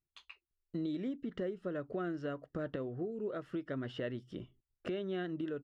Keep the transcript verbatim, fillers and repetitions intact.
Ni lipi taifa la kwanza kupata uhuru Afrika Mashariki? Kenya ndilo